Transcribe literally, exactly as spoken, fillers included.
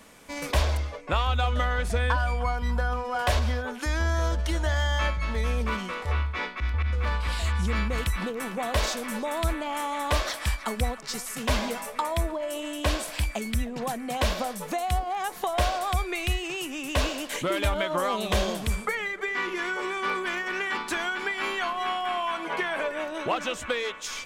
Lord of mercy. I wonder why you're looking at me. You make me want you more now. I want you, see you always, and you are never there for me. Girl, you make wrong move. Baby, you really turn me on, girl. What's your speech?